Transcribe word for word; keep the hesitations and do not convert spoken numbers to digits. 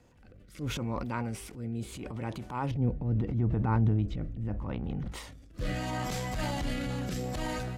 Slušamo danas u emisiji Obrati pažnju od Ljube Bandovića Za koji minut.